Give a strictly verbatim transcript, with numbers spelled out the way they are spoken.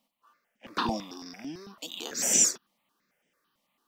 Boom. Yes.